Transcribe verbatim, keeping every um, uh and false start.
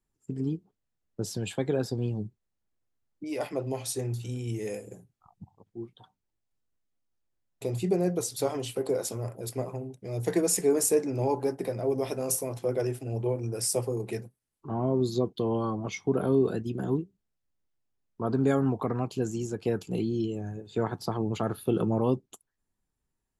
أكيد ليه، بس مش فاكر أساميهم. في احمد محسن، في آه، معرفوش ده. كان في بنات بس بصراحه مش فاكر اسماء اسمائهم. انا فاكر بس كريم السيد، لان هو بجد كان اول واحد انا اصلا اتفرج عليه في موضوع السفر وكده. اه بالظبط، هو مشهور أوي وقديم أوي. بعدين بيعمل مقارنات لذيذة كده، تلاقيه آه، في واحد صاحبه مش عارف في الإمارات،